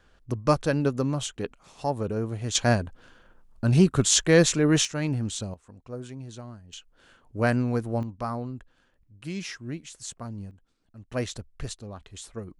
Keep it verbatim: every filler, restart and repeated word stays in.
The butt end of the musket hovered over his head, and he could scarcely restrain himself from closing his eyes, when, with one bound, Guiche reached the Spaniard and placed a pistol at his throat.